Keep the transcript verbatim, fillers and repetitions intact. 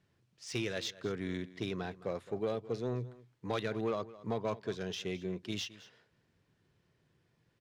széles körű témákkal foglalkozunk, magyarul a maga a közönségünk is